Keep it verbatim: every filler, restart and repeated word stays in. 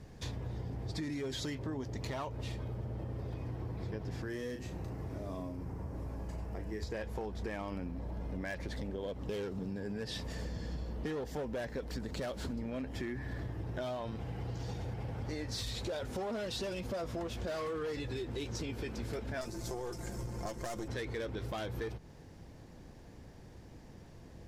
studio sleeper with the couch. It's got the fridge. Um, I guess that folds down and the mattress can go up there, and then this it will fold back up to the couch when you want it to. Um, it's got four hundred seventy-five horsepower, rated at eighteen fifty foot-pounds of torque. I'll probably take it up to five fifty.